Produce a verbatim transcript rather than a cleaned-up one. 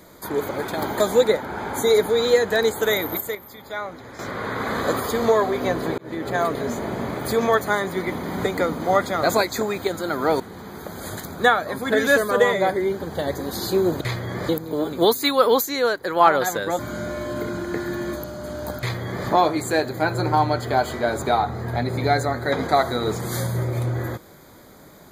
with our challenge. Because look at, see, if we eat at Denny's today, we save two challenges. That's two more weekends we can do challenges. Two more times we can think of more challenges. That's like two weekends in a row. No, if I'm we do this sure my today, mom got her income tax and she will give me money. We'll see what we'll see what Eduardo says. Oh, he said depends on how much cash you guys got, and if you guys aren't craving tacos.